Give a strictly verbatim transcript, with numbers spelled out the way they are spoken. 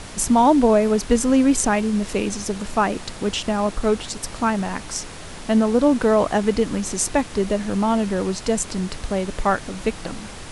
The small boy was busily reciting the phases of the fight, which now approached its climax, and the little girl evidently suspected that her monitor was destined to play the part of victim.